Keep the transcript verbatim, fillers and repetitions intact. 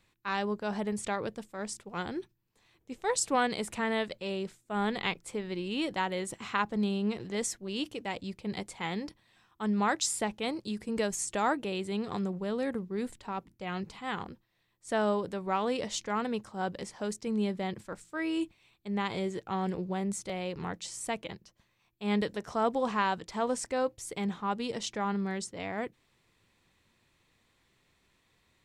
I will go ahead and start with the first one. The first one is kind of a fun activity that is happening this week that you can attend. On March second, you can go stargazing on the Willard rooftop downtown. So the Raleigh Astronomy Club is hosting the event for free, and that is on Wednesday, March second. And the club will have telescopes and hobby astronomers there.